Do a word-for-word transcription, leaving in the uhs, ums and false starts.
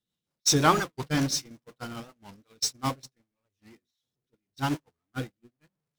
serà una potència important en el món de les noves tecnologies utilitzant programari lliure